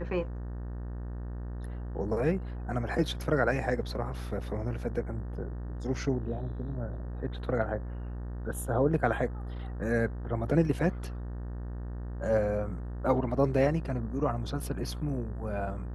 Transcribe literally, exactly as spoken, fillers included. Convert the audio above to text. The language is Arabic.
اللي فات. والله انا ما لحقتش اتفرج على اي حاجه بصراحه في في رمضان اللي فات ده، كانت ظروف شغل يعني كده، ما لحقتش اتفرج على حاجه. بس هقول لك على حاجه. آه، رمضان اللي فات، آه، او رمضان ده يعني كانوا بيقولوا على مسلسل اسمه